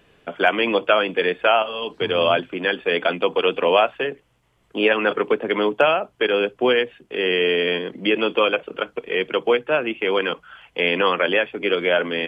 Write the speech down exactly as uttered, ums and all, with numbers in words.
Flamengo estaba interesado, pero uh-huh. al final se decantó por otro base, y era una propuesta que me gustaba, pero después, eh, viendo todas las otras eh, propuestas, dije, bueno, eh, no, en realidad yo quiero quedarme